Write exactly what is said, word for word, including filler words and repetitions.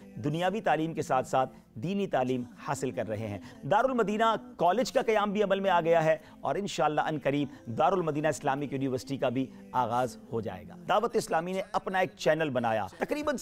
दुनियावी तालीम के साथ साथ दीनी तालीम हासिल कर रहे हैं। दारुल मदीना कॉलेज का क़याम भी अमल में आ गया है और इंशाअल्लाह अनकरीब दारुल मदीना इस्लामिक यूनिवर्सिटी का भी आगाज़ हो जाएगा। दावत इस्लामी ने अपना एक चैनल बनाया, तकरीबन